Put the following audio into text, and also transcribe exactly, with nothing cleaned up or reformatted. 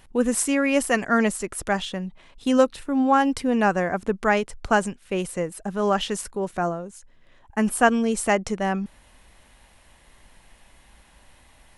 With a serious and earnest expression, he looked from one to another of the bright, pleasant faces of the luscious schoolfellows, and suddenly said to them,